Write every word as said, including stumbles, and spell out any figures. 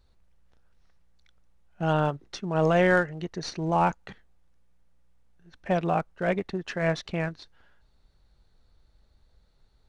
um, to my layer and get this lock, this padlock, drag it to the trash cans.